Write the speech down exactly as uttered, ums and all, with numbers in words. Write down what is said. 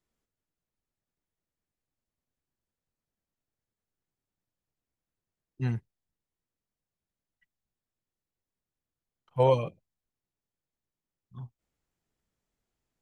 مم. هو